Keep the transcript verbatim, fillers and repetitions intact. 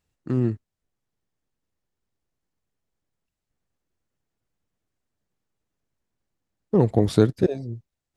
Hum, não, com certeza.